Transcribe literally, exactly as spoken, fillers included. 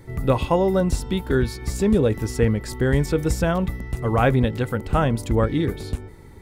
The HoloLens speakers simulate the same experience of the sound, arriving at different times to our ears.